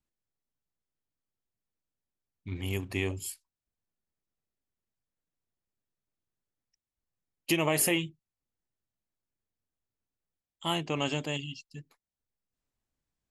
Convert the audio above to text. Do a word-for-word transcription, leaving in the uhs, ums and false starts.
Meu Deus. Que não vai sair. Ah, então não adianta a gente ter.